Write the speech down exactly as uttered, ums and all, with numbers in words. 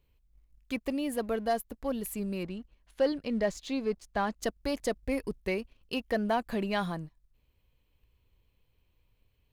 ਕੀਤਨੀ ਜ਼ਬਰਦਸਤ ਭੁੱਲ ਸੀ ਮੇਰੀ, ਫ਼ਿਲਮ ਇੰਡਸਟਰੀ ਵਿਚ ਤਾਂ ਚੱਪੇ-ਚੱਪੇ ਉਤੇ ਇਹ ਕੰਧਾਂ ਖੜੀਆਂ ਹਨ.